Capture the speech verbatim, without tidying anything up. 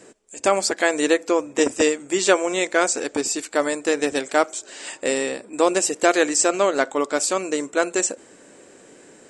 Estamos acá en directo desde Villa Muñecas, específicamente desde el C A P S, eh, donde se está realizando la colocación de implantes